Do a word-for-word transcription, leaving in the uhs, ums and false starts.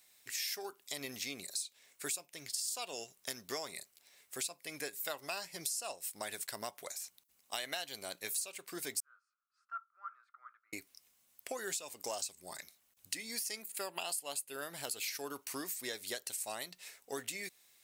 short and ingenious, for something subtle and brilliant, for something that Fermat himself might have come up with. I imagine that if such a proof exists, step one is going to be, pour yourself a glass of wine. Do you think Fermat's last theorem has a shorter proof we have yet to find, or do you